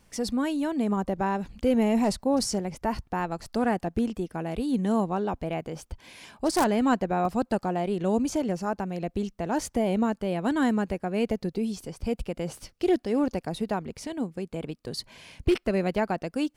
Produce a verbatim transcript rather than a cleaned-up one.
kaheksas mai on emadepäev. Teeme üheskoos selleks tähtpäevaks toreda pildigalerii Nõo valla peredest. Osale emadepäeva fotogalerii loomisel ja saada meile pilte laste, emade ja vanaemadega veedetud ühistest hetkedest. Kirjuta juurde ka südamlik sõnum või tervitus. Pilte võivad jagada kõik,